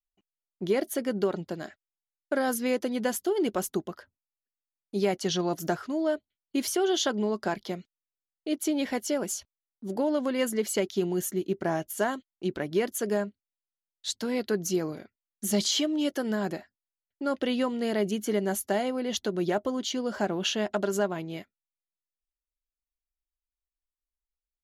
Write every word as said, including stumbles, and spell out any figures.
Герцога Дорнтона. Разве это не достойный поступок? Я тяжело вздохнула и все же шагнула к арке. Идти не хотелось. В голову лезли всякие мысли и про отца, и про герцога. Что я тут делаю? Зачем мне это надо? Но приемные родители настаивали, чтобы я получила хорошее образование.